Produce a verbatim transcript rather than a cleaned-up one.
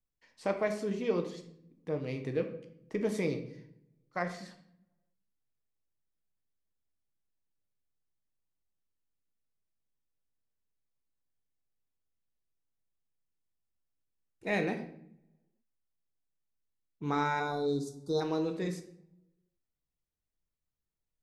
Só que vai surgir outros também, entendeu? Tipo assim, caixa. É, né? Mas tem a manutenção.